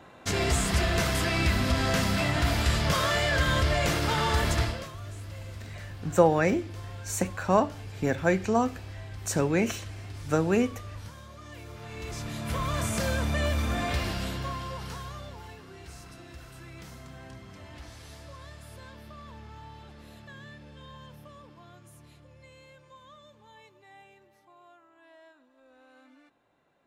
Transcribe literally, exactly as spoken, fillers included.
Ddoe, seco, hirhoedlog, tywyll, fywyd.